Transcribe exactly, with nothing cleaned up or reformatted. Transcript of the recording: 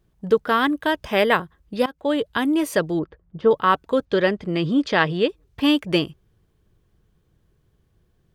दुकान का थैला या कोई अन्य सबूत जो आपको तुरंत नहीं चाहिए, फेंक दें।